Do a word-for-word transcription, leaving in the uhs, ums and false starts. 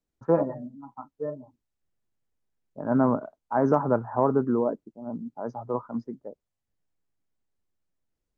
فعلا يعني انا حرفيا يعني, يعني انا عايز احضر الحوار ده دلوقتي كمان، مش عايز احضره الخميس الجاي.